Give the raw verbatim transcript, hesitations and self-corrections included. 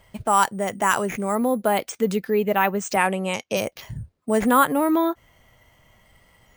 I thought that that was normal, but to the degree that I was doubting it, it was not normal.